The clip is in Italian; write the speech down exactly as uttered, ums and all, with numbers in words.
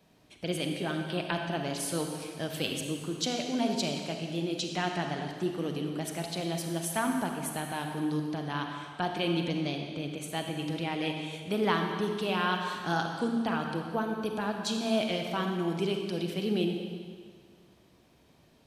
per esempio anche attraverso eh, Facebook. C'è una ricerca che viene citata dall'articolo di Luca Scarcella sulla Stampa, che è stata condotta da Patria Indipendente, testata editoriale dell'A N P I, che ha eh, contato quante pagine eh, fanno diretto riferimento